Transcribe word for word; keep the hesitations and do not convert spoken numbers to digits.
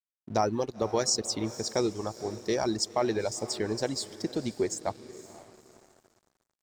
Dalmor, dopo essersi rinfrescato ad una fonte alle spalle della stazione, salì sul tetto di questa.